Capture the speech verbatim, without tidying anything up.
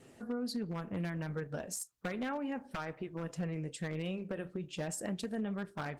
rows we want in our numbered list. Right now we have five people attending the training, but if we just enter the number five